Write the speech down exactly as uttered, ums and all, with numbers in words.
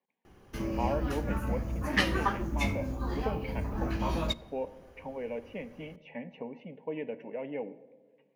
而由美国信托业引发的不动产投行信托成为了现今全球信托业的主要业务。